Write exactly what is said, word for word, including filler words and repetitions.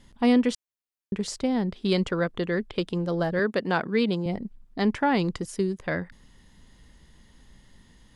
I under- understand, he interrupted her, taking the letter but not reading it, and trying to soothe her.